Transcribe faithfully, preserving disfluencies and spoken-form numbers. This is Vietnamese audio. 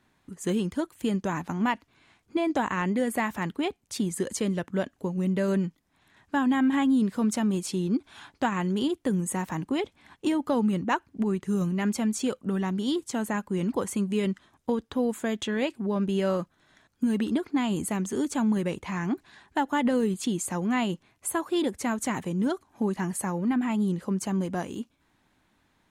dưới hình thức phiên tòa vắng mặt, nên tòa án đưa ra phán quyết chỉ dựa trên lập luận của nguyên đơn. Vào năm hai nghìn không trăm mười chín, tòa án Mỹ từng ra phán quyết yêu cầu miền Bắc bồi thường năm trăm triệu đô la Mỹ cho gia quyến của sinh viên Otto Frederick Warmbier. Người bị nước này giam giữ trong mười bảy tháng và qua đời chỉ sáu ngày sau khi được trao trả về nước hồi tháng sáu năm hai nghìn không trăm mười bảy.